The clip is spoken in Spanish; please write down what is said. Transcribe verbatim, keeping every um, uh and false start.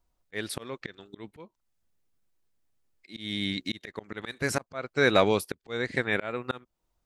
él solo que en un grupo y, y te complementa esa parte de la voz, te puede generar una